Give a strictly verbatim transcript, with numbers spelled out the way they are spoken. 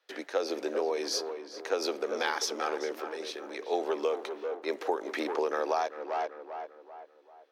Because of the noise, because of the mass amount of information, we overlook the important people in our life.